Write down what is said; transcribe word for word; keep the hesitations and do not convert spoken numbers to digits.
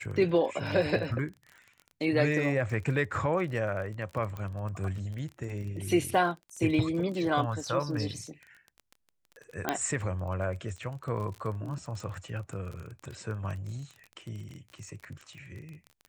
C'est Je, bon. je n'ai plus. Mais Exactement. avec l'écran, il n'y a, il n'y a pas vraiment de limite C'est et, ça, c'est et les pourtant limites, j'ai tu t'en l'impression, sors, sont mais difficiles. euh, Ouais. c'est vraiment la question co- comment s'en sortir de, de ce manie qui, qui s'est cultivé.